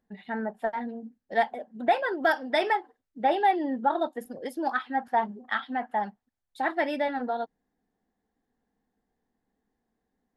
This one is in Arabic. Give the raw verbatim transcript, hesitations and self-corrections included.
محمد فهمي، لا دايما ب... دايما دايما بغلط في اسمه اسمه احمد فهمي، احمد فهمي، مش عارفه ليه دايما بغلط.